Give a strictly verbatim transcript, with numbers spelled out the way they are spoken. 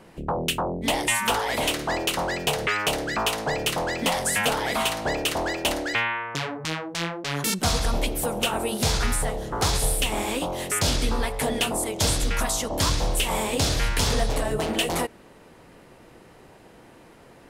Let's ride. Let's ride. Bubblegum pink Ferrari, yeah, I'm so bossy. Speeding like Alonso just to crash your party. People are going loco.